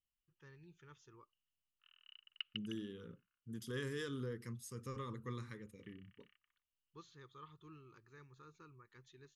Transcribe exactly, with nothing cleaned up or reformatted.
تنانين في نفس الوقت. دي دي تلاقيها هي اللي كانت مسيطرة على كل حاجة تقريبا. بص، هي بصراحة طول أجزاء المسلسل ما كانتش لسه